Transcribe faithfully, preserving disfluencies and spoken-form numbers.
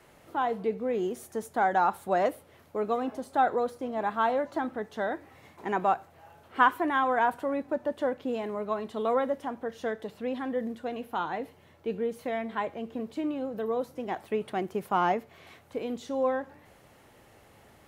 five degrees to start off with. We're going to start roasting at a higher temperature, and about half an hour after we put the turkey in, we're going to lower the temperature to three hundred twenty-five degrees Fahrenheit and continue the roasting at three twenty-five to ensure